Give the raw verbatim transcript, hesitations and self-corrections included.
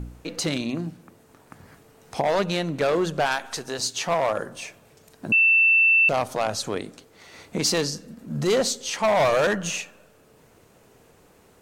eighteen, Paul again goes back to this charge. And off last week. He says, this charge